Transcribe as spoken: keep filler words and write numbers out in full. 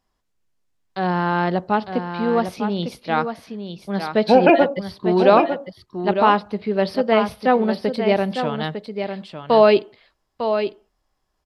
Eh, la parte più a sinistra, una specie di verde scuro, la parte più verso destra, una specie di arancione. Poi, poi